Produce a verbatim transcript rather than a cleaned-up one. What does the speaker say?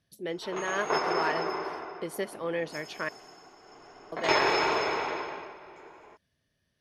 just mentioned that like a lot of business owners are trying their